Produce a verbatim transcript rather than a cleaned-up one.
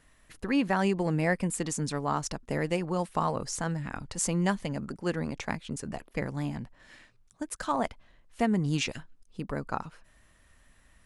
If three valuable American citizens are lost up there, they will follow somehow, to say nothing of the glittering attractions of that fair land. Let's call it Feminesia," he broke off.